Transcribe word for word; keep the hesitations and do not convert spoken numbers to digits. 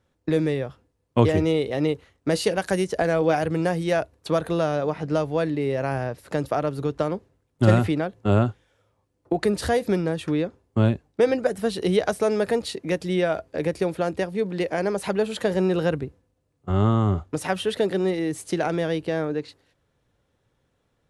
لو ميور. يعني يعني ماشي على قضيه انا واعر منها، هي تبارك الله واحد لافوا اللي راه كانت في ارابز غوت تالون في الفينال اه وكنت خايف منها شويه وي مي من بعد فاش هي اصلا ما كانتش قالت لي قالت لهم في الانترفيو بلي انا ما صحابلاش واش كنغني الغربي اه ما صحابش واش كنغني ستيل امريكان وداكشي.